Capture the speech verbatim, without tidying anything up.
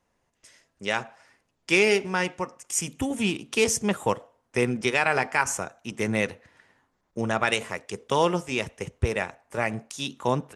¿Ya? ¿Qué más import- si tú vi- ¿qué es mejor? Ten- llegar a la casa y tener una pareja que todos los días te espera tranqui con,